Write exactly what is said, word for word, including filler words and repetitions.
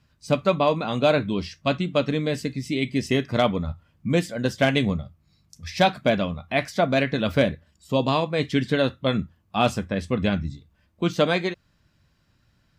सप्तम भाव में अंगारक दोष, पति पत्नी में से किसी एक की सेहत खराब होना, मिसअंडरस्टैंडिंग होना, शक पैदा होना, एक्स्ट्रा मैरिटल अफेयर, स्वभाव में चिड़चिड़ापन आ सकता है, इस पर ध्यान दीजिए। कुछ समय के लिए